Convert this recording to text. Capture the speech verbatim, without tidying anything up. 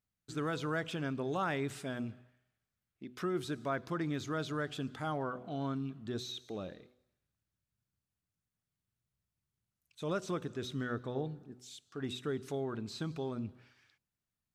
the resurrection and the life, and he proves it by putting his resurrection power on display. So let's look at this miracle. It's pretty straightforward and simple, and